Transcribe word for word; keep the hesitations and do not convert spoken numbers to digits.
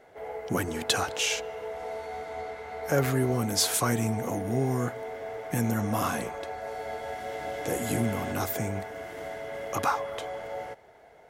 when you touch. Everyone is fighting a war in their mind that you know nothing about.